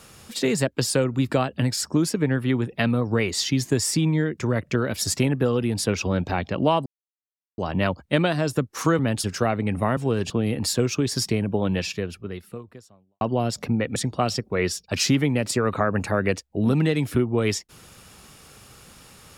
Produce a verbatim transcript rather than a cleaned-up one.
For today's episode, we've got an exclusive interview with Emma Race. She's the Senior Director of Sustainability and Social Impact at Loblaw. Now, Emma has the privilege of driving environmentally and socially sustainable initiatives with a focus on Loblaw's commitment to plastic waste, achieving net zero carbon targets, eliminating food waste.